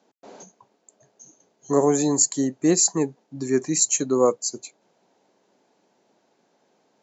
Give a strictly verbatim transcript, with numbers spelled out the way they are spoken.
грузинские песни две тысячи двадцать